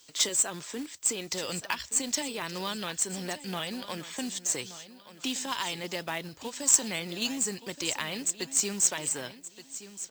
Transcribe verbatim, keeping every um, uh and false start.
am fünfzehnten und achtzehnten Januar neunzehnhundertneunundfünfzig. Die Vereine der beiden professionellen Ligen sind mit D eins bzw.